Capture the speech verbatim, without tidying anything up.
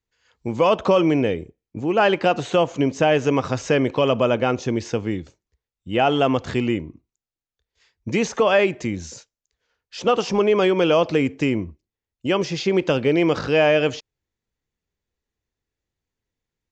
ובעוד כל מיני, ואולי לקראת הסוף נמצא איזה מחסה מכל הבלגן שמסביב. יאללה, מתחילים. דיסקו שמונים. שנות ה-שמונים היו מלאות לעיתים. יום שישי מתארגנים אחרי הערב